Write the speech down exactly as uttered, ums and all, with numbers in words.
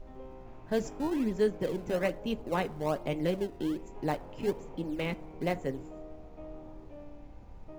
Her school uses the interactive whiteboard and learning aids like cubes in math lessons.